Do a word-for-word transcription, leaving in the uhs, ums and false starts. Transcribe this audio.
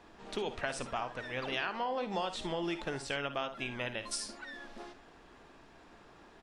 too oppressed about them, really. I'm only much more concerned about the minutes.